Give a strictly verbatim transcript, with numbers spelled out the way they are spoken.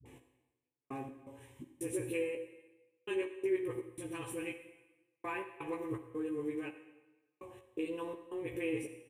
Perché non mi pesa